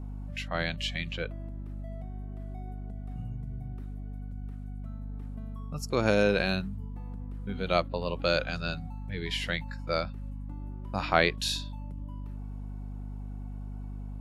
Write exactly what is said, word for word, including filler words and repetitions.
try and change it. Let's go ahead and move it up a little bit and then maybe shrink the, the height.